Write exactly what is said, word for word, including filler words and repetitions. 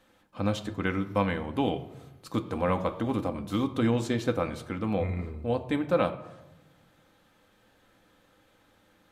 話してくれる場面をどう作ってもらうかってことを多分ずっと要請してたんですけれども、うん、終わってみたら